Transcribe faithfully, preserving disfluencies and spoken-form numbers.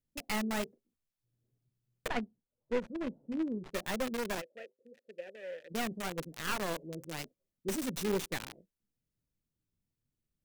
And like, I, it was really huge, but I don't know that I quite pieced together, again, until I was an adult, was like, this is a Jewish guy.